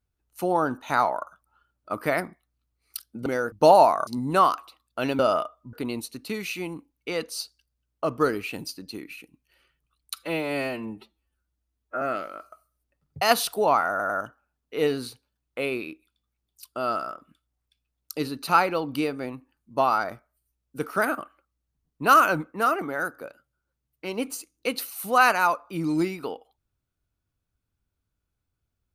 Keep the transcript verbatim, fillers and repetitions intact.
foreign power. Okay? The American bar is not an American institution. It's a British institution. And uh, Esquire is a uh, is a title given by the Crown, not not America, and it's it's flat out illegal.